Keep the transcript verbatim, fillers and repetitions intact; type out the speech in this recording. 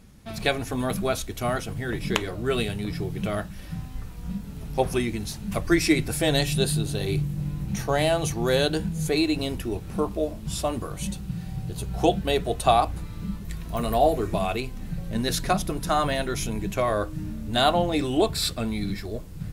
It's Kevin from Northwest Guitars. I'm here to show you a really unusual guitar. Hopefully you can appreciate the finish. This is a trans red fading into a purple sunburst. It's a quilt maple top on an alder body, and this custom Tom Anderson guitar not only looks unusual,